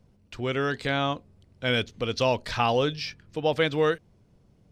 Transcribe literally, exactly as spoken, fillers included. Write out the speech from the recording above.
Twitter account, and it's but it's all college football fans. Where